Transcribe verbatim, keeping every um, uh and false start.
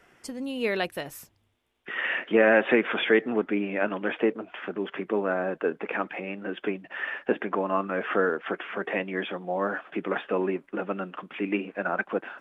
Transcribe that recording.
to the new year like this? Yeah, I'd say frustrating would be an understatement for those people. Uh, the, the campaign has been has been going on now for, for, for ten years or more. People are still li- living in completely inadequate